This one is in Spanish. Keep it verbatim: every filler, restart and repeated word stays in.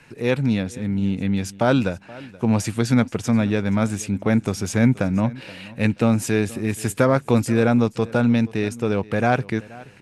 hernias en mi, en mi espalda, como si fuese una persona ya de más de cincuenta o sesenta, ¿no? Entonces, eh, se estaba considerando totalmente esto de operar, que